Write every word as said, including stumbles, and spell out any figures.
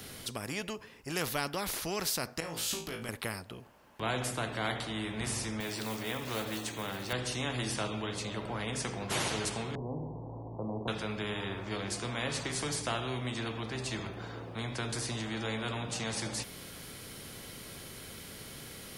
O marido é levado à força até o supermercado. Vale destacar que nesse mês de novembro a vítima já tinha registrado um boletim de ocorrência contra a violência conjugal, para atender violência doméstica e solicitado medida protetiva. No entanto, esse indivíduo ainda não tinha sido